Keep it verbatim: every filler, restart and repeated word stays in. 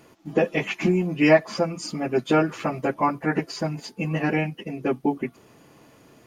The extreme reactions may result from the contradictions inherent in the book itself.